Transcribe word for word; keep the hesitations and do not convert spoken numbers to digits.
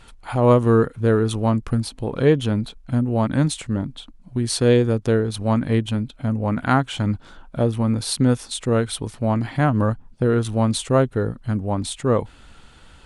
However, there is one principal agent and one instrument. We say that there is one agent and one action, as when the smith strikes with one hammer, there is one striker and one stroke.